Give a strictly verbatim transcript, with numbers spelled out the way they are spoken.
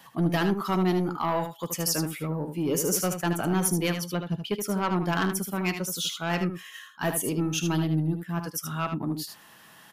Und dann kommen auch Prozesse im Flow, wie es ist, was ganz anderes, ein leeres Blatt Papier zu haben und da anzufangen, etwas zu schreiben, als eben schon mal eine Menükarte zu haben und